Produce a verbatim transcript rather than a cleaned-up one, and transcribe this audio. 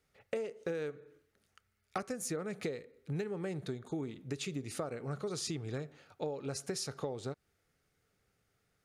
E eh, attenzione che nel momento in cui decidi di fare una cosa simile o la stessa cosa,